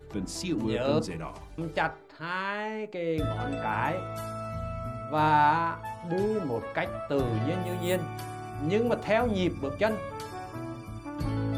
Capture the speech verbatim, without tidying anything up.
Phần siêu vừa dễ đó. Chặt hai cái ngón cái và đi một cách tự nhiên như nhiên, nhưng mà theo nhịp bước chân.